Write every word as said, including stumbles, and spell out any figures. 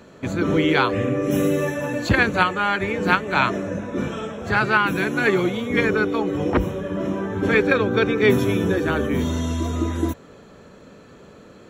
是不一样，现场的临场感，加上人的有音乐的动幅，所以这种歌厅可以经营得下去。